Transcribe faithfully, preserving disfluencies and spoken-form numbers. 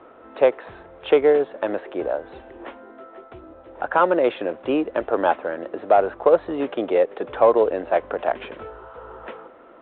ticks, chiggers, and mosquitoes. A combination of DEET and permethrin is about as close as you can get to total insect protection.